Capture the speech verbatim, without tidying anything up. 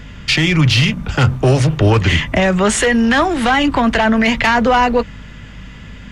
cheiro de ovo podre. É, você não vai encontrar no mercado água